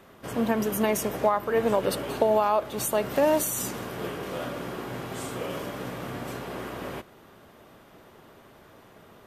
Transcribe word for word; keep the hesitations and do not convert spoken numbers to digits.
Sometimes it's nice and cooperative and it'll just pull out just like this.